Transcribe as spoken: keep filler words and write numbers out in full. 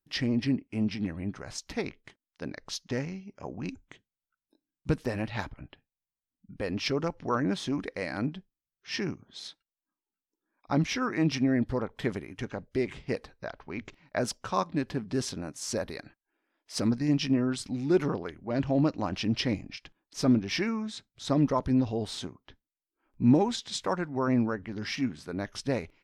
change in engineering dress take? The next day? A week? But then it happened. Ben showed up wearing a suit and shoes. I'm sure engineering productivity took a big hit that week as cognitive dissonance set in. Some of the engineers literally went home at lunch and changed, some into shoes, some dropping the whole suit. Most started wearing regular shoes the next day,